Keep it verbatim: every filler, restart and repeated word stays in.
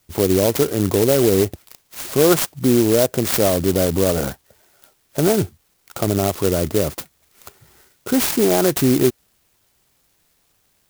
before the altar and go thy way. First be reconciled to thy brother, and then come and offer thy gift. Christianity is